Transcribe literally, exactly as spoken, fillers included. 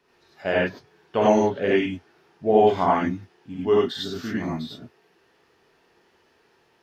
head, Donald A. Wollheim. He works as a freelancer.